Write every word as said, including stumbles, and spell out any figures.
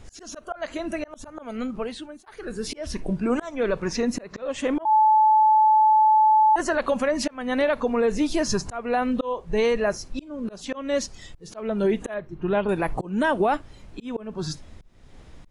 Gracias a toda la gente que nos anda mandando por ahí su mensaje. Les decía, se cumplió un año de la presidencia de Claudia Sheinbaum. Desde la conferencia mañanera, como les dije, se está hablando de las inundaciones. Está hablando ahorita el titular de la CONAGUA. Y bueno, pues